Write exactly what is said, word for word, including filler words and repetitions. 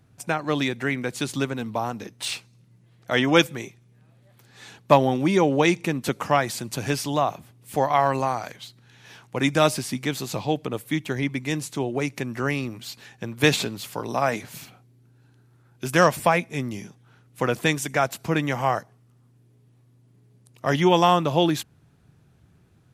It's not really a dream. That's just living in bondage. Are you with me? But when we awaken to Christ and to his love for our lives, what he does is he gives us a hope and a future. He begins to awaken dreams and visions for life. Is there a fight in you for the things that God's put in your heart? Are you allowing the Holy Spirit